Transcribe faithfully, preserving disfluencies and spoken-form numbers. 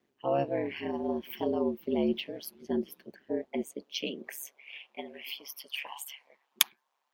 However, her fellow villagers misunderstood her as a jinx and refused to trust her.